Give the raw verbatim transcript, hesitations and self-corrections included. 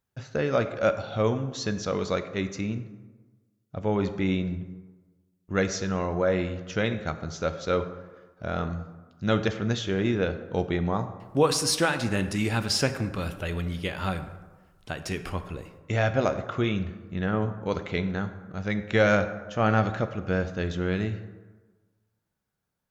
I stay like at home since I was like eighteen. I've always been racing or away training camp and stuff, so um, no different this year either, all being well. What's the strategy then? Do you have a second birthday when you get home? Like, do it properly? Yeah, a bit like the Queen, you know, or the King now. I think uh, try and have a couple of birthdays really.